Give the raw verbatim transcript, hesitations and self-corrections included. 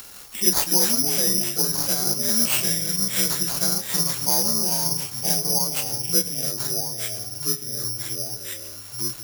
Kisses wave for sad and shame as we sat on a fallen log and watched the everyone, the everyone.